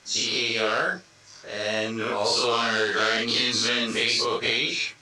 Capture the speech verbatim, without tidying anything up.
C A R, and also on our Garden Kinsman Facebook page.